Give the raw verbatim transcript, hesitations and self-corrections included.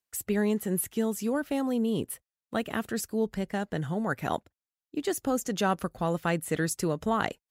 experience, and skills your family needs, like after-school pickup and homework help. You just post a job for qualified sitters to apply,